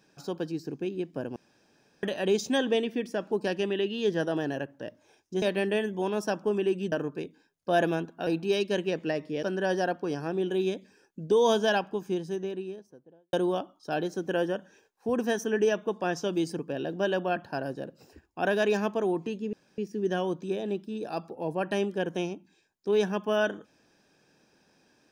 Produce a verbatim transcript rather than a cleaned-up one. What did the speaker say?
आठ सौ पच्चीस रुपये ये पर मंथ। एडिशनल बेनिफिट्स आपको क्या क्या मिलेगी ये ज़्यादा मायने रखता है। जैसे अटेंडेंस बोनस आपको मिलेगी दस रुपये per month, I T I करके अप्लाई किया पंद्रह हज़ार आपको यहाँ मिल रही है, दो हज़ार आपको फिर से दे रही है, सत्रह हज़ार हुआ, साढ़े सत्रह हज़ार। फूड फैसिलिटी आपको पाँच सौ बीस रुपये, लगभग लगभग अठारह हज़ार। और अगर यहाँ पर ओ टी की भी सुविधा होती है, यानी कि आप ओवर टाइम करते हैं तो यहाँ पर